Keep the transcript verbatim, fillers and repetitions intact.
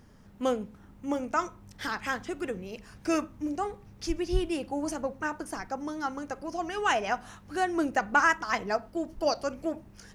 มึงมึงต้องหาทางช่วยกูเดี๋ยวนี้คือมึงต้องคิดวิธีดีกูสามารถมาปรึกษากับมึงอะมึงแต่กูทนไม่ไหวแล้วเพื่อนมึงจะบ้าตายแล้วกูโกรธจนกู